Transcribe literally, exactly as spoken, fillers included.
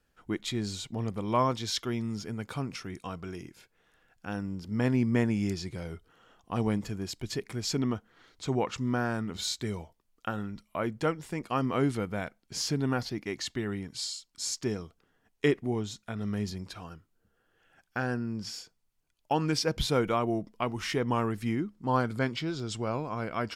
which is one of the largest screens in the country, I believe. And many, many years ago, I went to this particular cinema to watch Man of Steel. And I don't think I'm over that cinematic experience still. It was an amazing time. And on this episode, I will I will share my review, my adventures as well. I, I